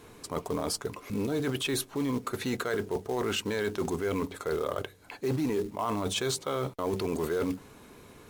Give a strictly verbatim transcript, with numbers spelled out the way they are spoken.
să mă cunoască. Noi de obicei spunem că fiecare popor își merită guvernul pe care îl are. Ei bine, anul acesta a avut un guvern